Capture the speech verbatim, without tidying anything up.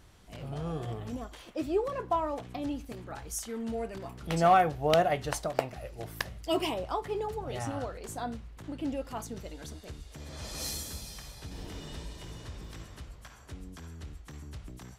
I know. If you want to borrow anything, Bryce, you're more than welcome. You know I would. I just don't think it will fit. Okay. Okay. No worries. Yeah. No worries. Um, we can do a costume fitting or something.